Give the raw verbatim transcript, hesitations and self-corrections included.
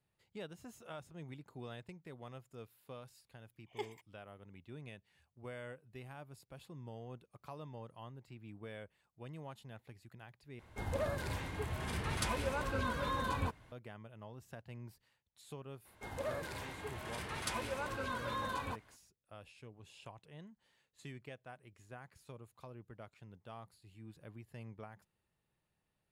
Yeah, this is uh, something really cool. And I think they're one of the first kind of people that are going to be doing it, where they have a special mode, a color mode on the T V, where when you're watching Netflix, you can activate a gamut and all the settings sort of Netflix uh, show was shot in. So you get that exact sort of color reproduction, the darks, the hues, everything, black.